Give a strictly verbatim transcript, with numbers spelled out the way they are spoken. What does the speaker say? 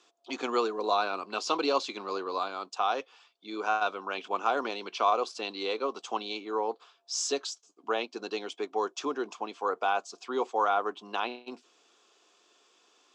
you can really rely on him. Now, somebody else you can really rely on, Ty, you have him ranked one higher, Manny Machado, San Diego, the twenty-eight-year-old, sixth ranked in the Dingers Big Board, two hundred twenty-four at-bats, a three oh four average, nine